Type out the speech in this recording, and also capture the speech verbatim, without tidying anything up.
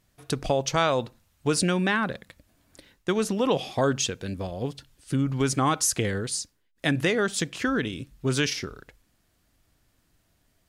to Paul Child was nomadic. There was little hardship involved, food was not scarce, and their security was assured.